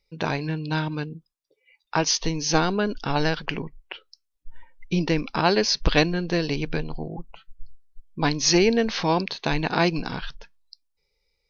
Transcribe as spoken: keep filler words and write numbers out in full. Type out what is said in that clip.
deinen Namen als den Samen aller Glut, in dem alles brennende Leben ruht. Mein Sehnen formt deine Eigenart.